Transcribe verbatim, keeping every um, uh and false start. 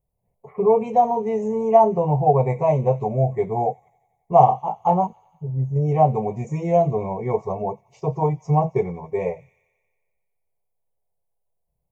フロリダのディズニーランドの方がでかいんだと思うけど、まあ、あ、あのディズニーランドもディズニーランドの要素はもう一通り詰まってるので、